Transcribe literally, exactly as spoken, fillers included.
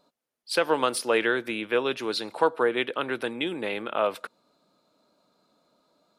Several months later, the village was incorporated under the new name of